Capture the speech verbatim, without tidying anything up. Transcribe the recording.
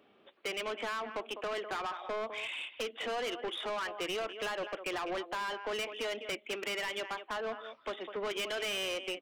tenemos ya un poquito el trabajo hecho del curso anterior, claro, porque la vuelta al colegio en septiembre del año pasado pues estuvo lleno de, de